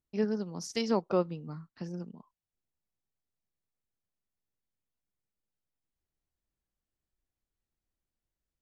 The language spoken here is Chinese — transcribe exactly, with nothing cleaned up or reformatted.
一个是什么？是一首歌名吗？还是什么？